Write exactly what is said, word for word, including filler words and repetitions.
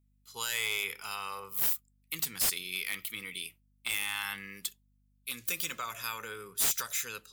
play of intimacy and community. And in thinking about how to structure the